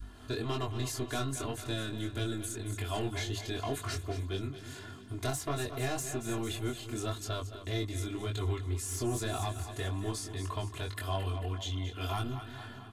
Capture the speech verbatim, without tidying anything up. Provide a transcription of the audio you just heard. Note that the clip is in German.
immer noch nicht so ganz auf der New Balance in Grau-Geschichte aufgesprungen bin. Und das war der erste, wo ich wirklich gesagt habe, ey, die Silhouette holt mich so sehr ab, der muss in komplett Grau im O G ran.